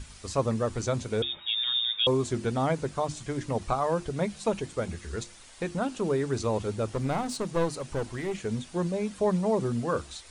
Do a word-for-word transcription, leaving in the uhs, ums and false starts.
The Southern representatives, those who denied the constitutional power to make such expenditures, it naturally resulted that the mass of those appropriations were made for Northern works,